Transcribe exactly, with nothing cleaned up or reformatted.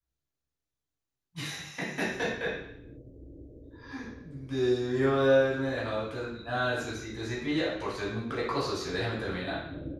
Debió de haberme dejado terminar, Diosito. Sí pilla, por ser muy precoz, socio, déjeme terminar.